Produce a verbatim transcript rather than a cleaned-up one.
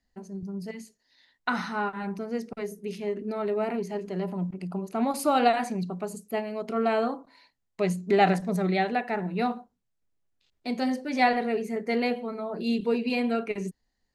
Entonces, ajá, entonces pues dije, no, le voy a revisar el teléfono, porque como estamos solas y mis papás están en otro lado, pues la responsabilidad la cargo yo. Entonces pues ya le revisé el teléfono y voy viendo que